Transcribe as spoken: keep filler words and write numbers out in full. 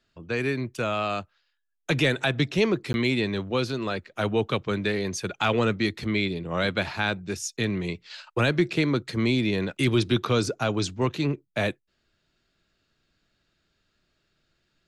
They didn't, uh, again, I became a comedian. It wasn't like I woke up one day and said, I want to be a comedian, or I ever had this in me. When I became a comedian, it was because I was working at